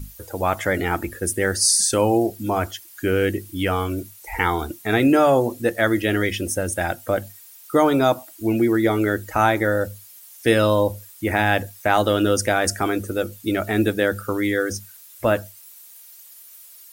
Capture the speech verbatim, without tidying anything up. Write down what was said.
to watch right now because there's so much good young talent. And I know that every generation says that, but growing up when we were younger, Tiger, Phil, you had Faldo and those guys coming to the, you know, end of their careers. But